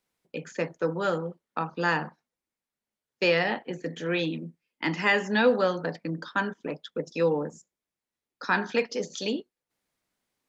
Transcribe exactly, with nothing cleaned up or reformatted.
except the will of love. Fear is a dream and has no will that can conflict with yours. Conflict is sleep,